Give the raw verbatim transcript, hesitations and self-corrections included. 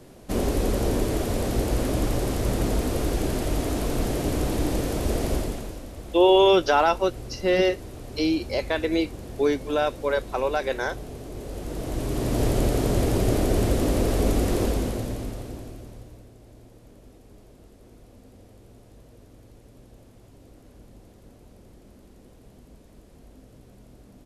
তো যারা হচ্ছে এই একাডেমিক বইগুলা পড়ে ভালো লাগে না,